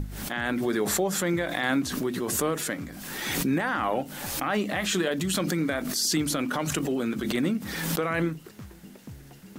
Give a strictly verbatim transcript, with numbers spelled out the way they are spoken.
and with your fourth finger and with your third finger. Now, I actually I do something that seems uncomfortable in the beginning, but I'm